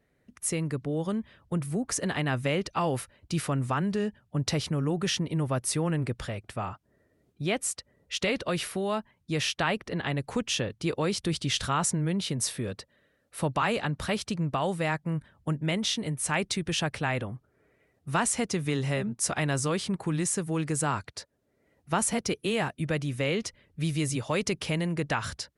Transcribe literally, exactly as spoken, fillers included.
geboren und wuchs in einer Welt auf, die von Wandel und technologischen Innovationen geprägt war. Jetzt stellt euch vor, ihr steigt in eine Kutsche, die euch durch die Straßen Münchens führt, vorbei an prächtigen Bauwerken und Menschen in zeittypischer Kleidung. Was hätte Wilhelm zu einer solchen Kulisse wohl gesagt? Was hätte er über die Welt, wie wir sie heute kennen, gedacht?